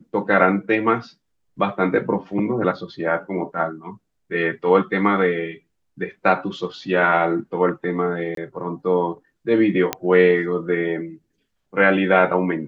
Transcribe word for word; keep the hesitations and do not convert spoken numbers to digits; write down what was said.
tocarán temas bastante profundos de la sociedad como tal, ¿no? De todo el tema de de estatus social, todo el tema de, de pronto de videojuegos, de realidad aumentada